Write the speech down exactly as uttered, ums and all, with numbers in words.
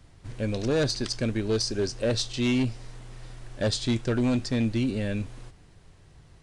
In the list, it's going to be listed as S G S G thirty-one ten D N